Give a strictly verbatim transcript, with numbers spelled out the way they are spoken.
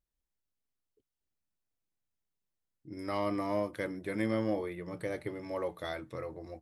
No, no, que yo ni me moví, yo me quedé aquí mismo local, pero como